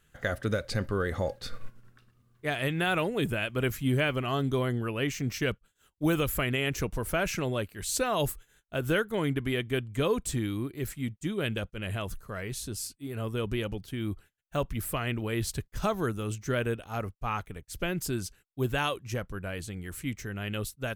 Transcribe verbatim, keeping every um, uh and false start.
after that temporary halt. Yeah, and not only that, but if you have an ongoing relationship with a financial professional like yourself, uh, they're going to be a good go-to if you do end up in a health crisis. You know, they'll be able to help you find ways to cover those dreaded out-of-pocket expenses without jeopardizing your future. And I know that's